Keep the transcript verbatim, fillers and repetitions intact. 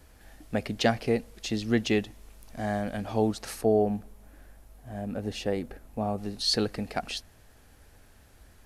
make a jacket which is rigid and, and holds the form um, of the shape while the silicone captures